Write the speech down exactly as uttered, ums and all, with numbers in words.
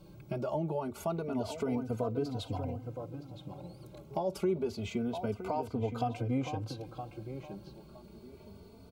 and the ongoing fundamental strength of our business model. All three business units made profitable contributions.